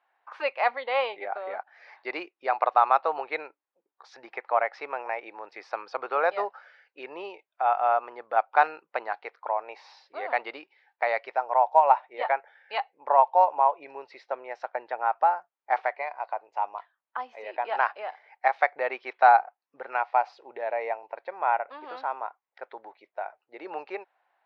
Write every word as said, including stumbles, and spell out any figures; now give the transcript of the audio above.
toxic every day gitu. Ya, ya. Jadi yang pertama tuh mungkin sedikit koreksi mengenai imun sistem. Sebetulnya yeah. tuh ini uh, uh, menyebabkan penyakit kronis, mm. ya kan. Jadi kayak kita ngerokok lah, yeah. ya kan. Yeah. Merokok mau imun sistemnya sekencang apa, efeknya akan sama. I see. Ya kan. Yeah, nah, yeah. efek dari kita bernafas udara yang tercemar mm-hmm. itu sama ke tubuh kita. Jadi mungkin